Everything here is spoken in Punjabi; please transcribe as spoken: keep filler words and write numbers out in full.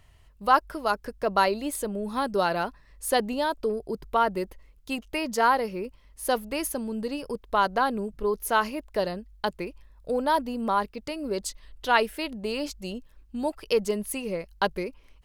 ਵੱਖ ਵੱਖ ਕਬਾਇਲੀ ਸਮੂਹਾਂ ਦੁਆਰਾ ਸਦੀਆਂ ਤੋਂ ਉਤਪਾਦਿਤ ਕੀਤੇ ਜਾ ਰਹੇ ਸਵਦੇ ਸਮੁੰਦਰੀ ਉਤਪਾਦਾਂ ਨੂੰ ਪ੍ਰੋਤਸਾਹਿਤ ਕਰਨ ਅਤੇ ਉਨ੍ਹਾਂ ਦੀ ਮਾਰਕੀਟਿੰਗ ਵਿੱਚ ਟ੍ਰਾਈਫੈੱਡ ਦੇਸ਼ ਦੀ ਮੁੱਖ ਏਜੰਸੀ ਹੈ ਅਤੇ